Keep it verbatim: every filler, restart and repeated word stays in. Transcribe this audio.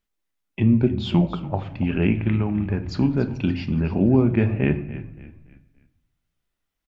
In Bezug auf die Regelung der zusätzlichen Ruhegehälter